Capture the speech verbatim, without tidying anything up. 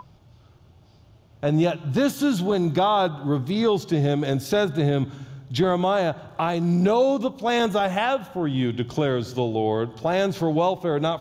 And yet this is when God reveals to him and says to him, Jeremiah, I know the plans I have for you, declares the Lord, plans for welfare, not